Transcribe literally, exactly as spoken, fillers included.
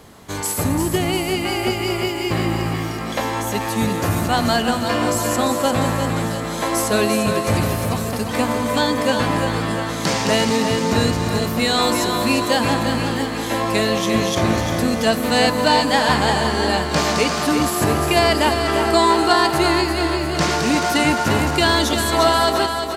Soudée, c'est une femme allant sans peur, solide et forte qu'un vainqueur, pleine de confiance vitale, qu'elle juge tout à fait banal. Et tout ce qu'elle a combattu, lutté pour qu'un jour soit